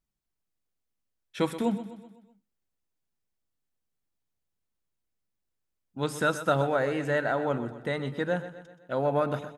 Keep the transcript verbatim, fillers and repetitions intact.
شفته؟ بص يا اسطى، هو ايه زي الاول والتاني كده. هو برضه